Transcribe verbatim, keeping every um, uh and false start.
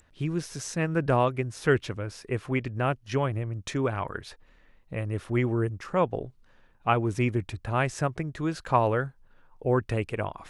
He was to send the dog in search of us if we did not join him in two hours, and if we were in trouble, I was either to tie something to his collar or take it off.